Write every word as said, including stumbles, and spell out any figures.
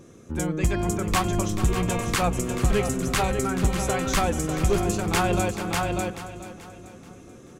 Der Digga kommt im Bunch, verstanden den ganzen Satz. Du trägst, du bist Teil, nein, du bist ein Scheiß. Du bist nicht ein Highlight, ein Highlight.